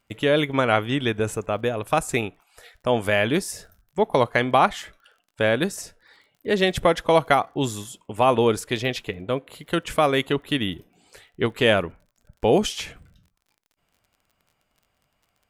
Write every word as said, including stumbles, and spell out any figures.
Aqui, olha que maravilha dessa tabela, facinho. Então, velhos, vou colocar embaixo, velhos, e a gente pode colocar os valores que a gente quer. Então, o que, que eu te falei que eu queria? Eu quero post,